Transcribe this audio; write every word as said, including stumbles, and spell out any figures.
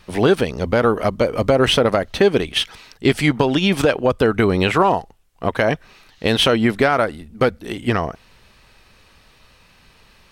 of living, a better a, be- a better set of activities, if you believe that what they're doing is wrong, okay? And so you've got to, but, you know,